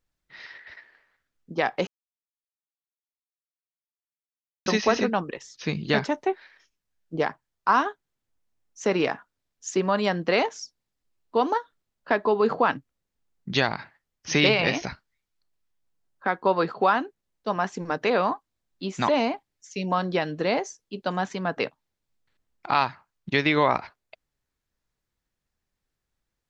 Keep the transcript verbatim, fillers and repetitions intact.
Ya, es- son Sí, sí, cuatro sí. nombres. Sí, ya. ¿Cachaste? Ya. A sería Simón y Andrés, coma, Jacobo y Juan. Ya. Sí, B, esa. Jacobo y Juan, Tomás y Mateo. Y No. C, Simón y Andrés y Tomás y Mateo. A. Yo digo A.